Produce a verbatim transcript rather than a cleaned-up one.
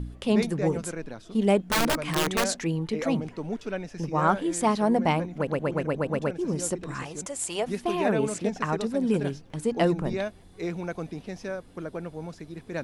came to the woods. He led Bumble Cow to a stream to drink. And while he sat on the bank, wait, wait, wait, wait, wait, wait, wait, he was surprised to see a fairy slip out of a lily as it opened.